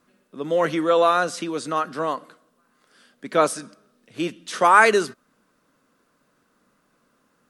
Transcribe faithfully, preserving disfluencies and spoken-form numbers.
the more he realized he was not drunk. Because he tried his